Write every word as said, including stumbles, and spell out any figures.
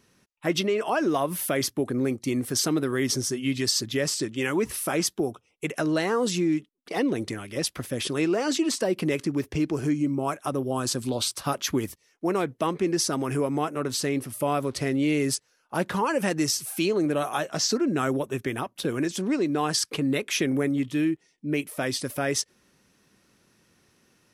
Hey, Janine, I love Facebook and LinkedIn for some of the reasons that you just suggested. You know, with Facebook, it allows you, and LinkedIn, I guess, professionally, allows you to stay connected with people who you might otherwise have lost touch with. When I bump into someone who I might not have seen for five or ten years, I kind of had this feeling that I, I sort of know what they've been up to. And it's a really nice connection when you do meet face to face.